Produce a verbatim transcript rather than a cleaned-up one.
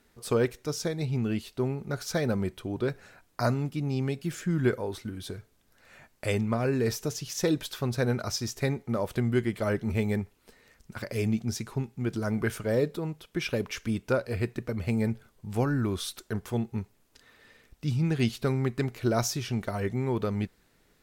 überzeugt, dass seine Hinrichtung nach seiner Methode angenehme Gefühle auslöse. Einmal lässt er sich selbst von seinen Assistenten auf dem Würgegalgen hängen. Nach einigen Sekunden wird Lang befreit und beschreibt später, er hätte beim Hängen Wollust empfunden. Die Hinrichtung mit dem klassischen Galgen oder mit